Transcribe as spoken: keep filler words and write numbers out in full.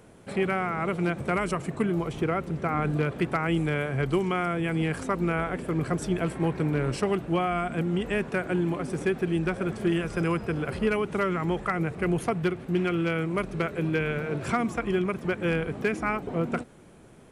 أخيرا عرفنا تراجع في كل المؤشرات نتاع القطاعين هذوما، يعني خسرنا أكثر من خمسين ألف موطن شغل ومئات المؤسسات اللي اندثرت في السنوات الأخيرة، وتراجع موقعنا كمصدر من المرتبة الخامسة إلى المرتبة التاسعة.